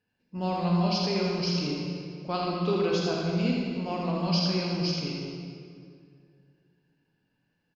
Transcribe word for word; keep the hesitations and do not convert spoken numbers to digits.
Mor la mosca i el mosquit. Quan l'octubre està finit, mor la mosca i el mosquit.